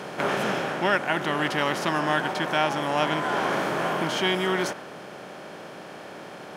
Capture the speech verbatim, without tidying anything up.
We're at Outdoor Retailer Summer Market two thousand eleven, and Shane, you were just